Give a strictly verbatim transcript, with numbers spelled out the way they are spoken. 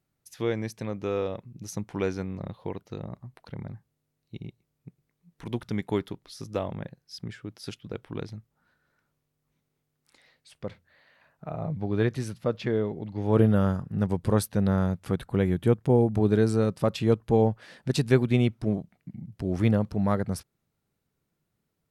Това е наистина да, да съм полезен на хората покрай мене. И продукта ми, който създаваме с Мишовете, също да е полезен. Супер. А, благодаря ти за това, че отговори на, на въпросите на твоите колеги от Yotpo. Благодаря за това, че Yotpo вече две години и по, половина помагат на